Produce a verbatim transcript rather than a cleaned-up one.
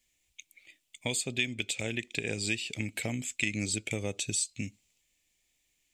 Außerdem beteiligte er sich am Kampf gegen Separatisten.